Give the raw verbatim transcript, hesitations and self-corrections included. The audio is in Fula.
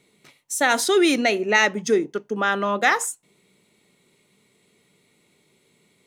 sa sowi nayi laabi joyi tottuma nogas